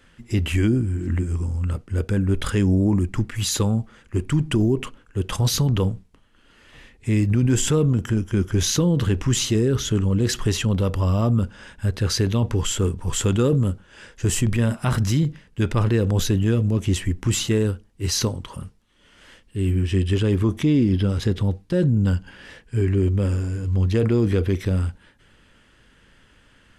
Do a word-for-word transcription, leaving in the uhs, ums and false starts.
Et Dieu, le, on l'appelle le Très-Haut, le Tout-Puissant, le Tout-Autre, le Transcendant. Et nous ne sommes que, que, que cendres et poussière, selon l'expression d'Abraham, intercédant pour, ce, pour Sodome. Je suis bien hardi de parler à mon Seigneur, moi qui suis poussière et cendre. Et j'ai déjà évoqué dans cette antenne le, ma, mon dialogue avec un,